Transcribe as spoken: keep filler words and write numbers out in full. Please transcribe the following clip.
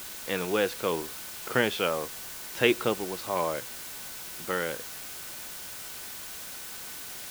and the West Coast. Crenshaw. Tape cover was hard. Bruh.